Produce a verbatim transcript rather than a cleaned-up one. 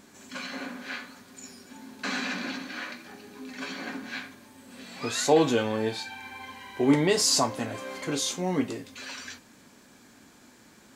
With Soul Gem at least. But we missed something. I could have sworn we did.